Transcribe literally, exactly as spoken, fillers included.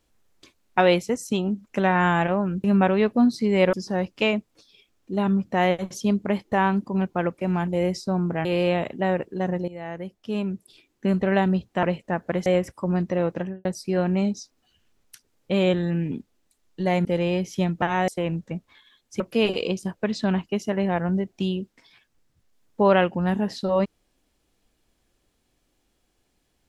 A veces sí, claro. Sin embargo, yo considero, tú sabes que las amistades siempre están con el palo que más le dé sombra. Eh, la, la realidad es que dentro de la amistad está presente, como entre otras relaciones, el, la interés siempre está presente. Siento que esas personas que se alejaron de ti por alguna razón,